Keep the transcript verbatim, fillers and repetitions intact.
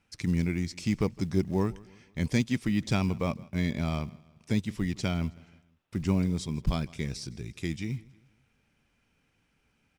communities. Keep up the good work, and thank you for your time about. Uh, thank you for your time for joining us on the podcast today, K G.